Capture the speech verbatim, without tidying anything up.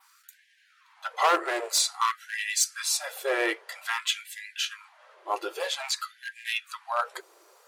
Departments operate a specific convention function, while divisions coordinate the work